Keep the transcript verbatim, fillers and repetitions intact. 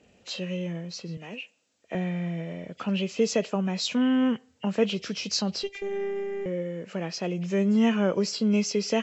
tirer euh, ces images. Euh, quand j'ai fait cette formation, en fait, j'ai tout de suite senti que euh, voilà, ça allait devenir aussi nécessaire